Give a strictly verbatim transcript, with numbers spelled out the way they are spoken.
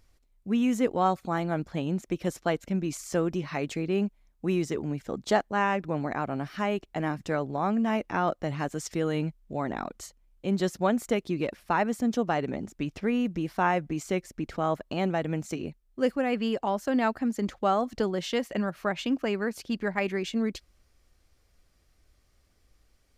We use it while flying on planes because flights can be so dehydrating. We use it when we feel jet lagged, when we're out on a hike, and after a long night out that has us feeling worn out. In just one stick, you get five essential vitamins, B three, B five, B six, B twelve, and vitamin C. Liquid I V also now comes in twelve delicious and refreshing flavors to keep your hydration routine